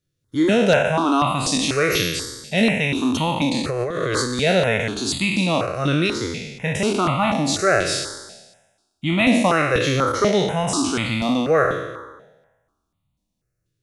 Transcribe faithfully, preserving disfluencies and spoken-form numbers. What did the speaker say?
You know that common office situations, anything from talking to coworkers in the elevator to speaking up on a meeting, can take on heightened stress. You may find that you have trouble concentrating on the work.